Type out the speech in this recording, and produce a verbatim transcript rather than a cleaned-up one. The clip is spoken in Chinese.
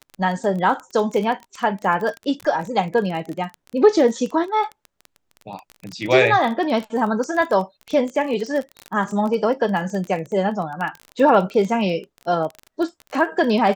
男生，然后中间要掺杂着一个还是两个女孩子这样，你不觉得很奇怪吗？哇，很奇怪。就是那两个女孩子，她们都是那种偏向于就是啊，什么东西都会跟男生讲起的那种人嘛，就他们偏向于呃不，他跟女孩